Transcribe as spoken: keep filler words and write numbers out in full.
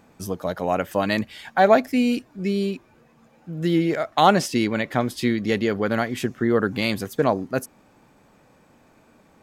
look like a lot of fun. And I like the the the honesty when it comes to the idea of whether or not you should pre-order games. That's been a that's